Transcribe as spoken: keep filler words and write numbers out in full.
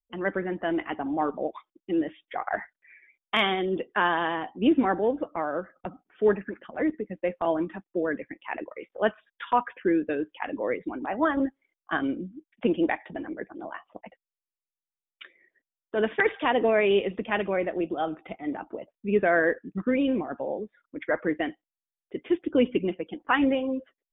and represent them as a marble in this jar. And uh, these marbles are of four different colors because they fall into four different categories. So let's talk through those categories one by one, um, thinking back to the numbers on the last slide. So the first category is the category that we'd love to end up with. These are green marbles, which represent statistically significant findings